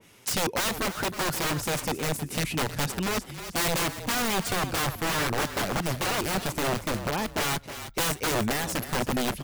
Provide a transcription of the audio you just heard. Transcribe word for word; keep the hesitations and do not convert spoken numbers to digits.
to offer crypto services to institutional customers, and they're planning to go forward with that, which is very interesting because BlackRock is a massive company. If